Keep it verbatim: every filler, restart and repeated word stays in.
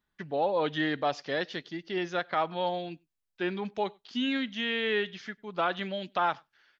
futebol ou de basquete aqui que eles acabam tendo um pouquinho de dificuldade em montar